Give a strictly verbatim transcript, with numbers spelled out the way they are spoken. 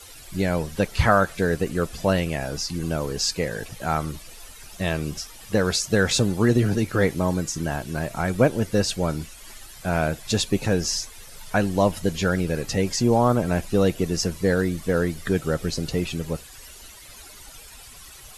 you know, the character that you're playing as, you know, is scared. Um, and there was there are some really, really great moments in that. And I, I went with this one uh, just because I love the journey that it takes you on, and I feel like it is a very, very good representation of what